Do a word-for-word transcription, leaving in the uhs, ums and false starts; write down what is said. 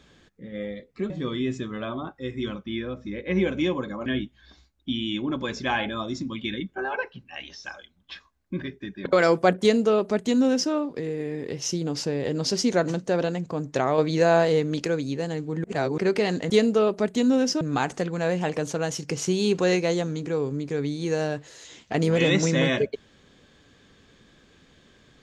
Eh, creo que lo vi ese programa, es divertido, sí, es divertido porque bueno, y, y uno puede decir, ay, no, dicen cualquiera, y, pero la verdad es que nadie sabe mucho de este tema. Bueno, partiendo, partiendo de eso, eh, eh, sí, no sé, no sé si realmente habrán encontrado vida, eh, microvida en algún lugar. Creo que en- entiendo, partiendo de eso, en Marte alguna vez alcanzaron a decir que sí, puede que haya micro, microvida a niveles Puede muy, muy ser, pequeños.